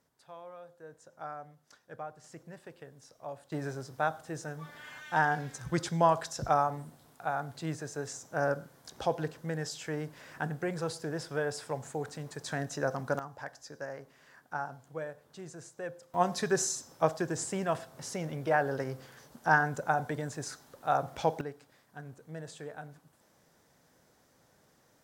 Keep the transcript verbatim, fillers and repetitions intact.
Torah that um, about the significance of Jesus' baptism, and which marked um, um, Jesus' uh, public ministry. And it brings us to this verse from fourteen to twenty that I'm going to unpack today, um, where Jesus stepped onto this, onto the scene of scene in Galilee and uh, begins his uh, public and ministry. And